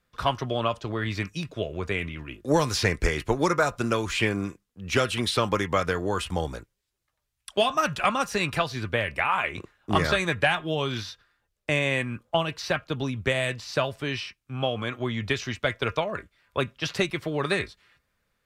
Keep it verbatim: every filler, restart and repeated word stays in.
comfortable enough to where he's an equal with Andy Reid. We're on the same page, but what about the notion judging somebody by their worst moment? Well, I'm not I'm not saying Kelsey's a bad guy. I'm yeah. saying that that was an unacceptably bad, selfish moment where you disrespected authority. Like, just take it for what it is.